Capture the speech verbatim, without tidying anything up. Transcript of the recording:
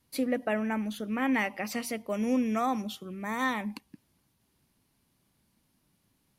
Es posible para una musulmana casarse con un no musulmán.